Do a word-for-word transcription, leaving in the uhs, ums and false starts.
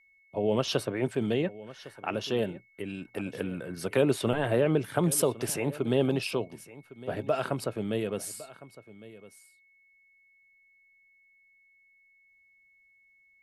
هو مشى سبعين في المية علشان ال ال ال الذكاء الاصطناعي هيعمل خمسة وتسعين في المية من الشغل، فهيبقى خمسة في المية بس.